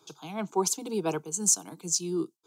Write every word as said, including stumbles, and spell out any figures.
a planner and forced me to be a better business owner because you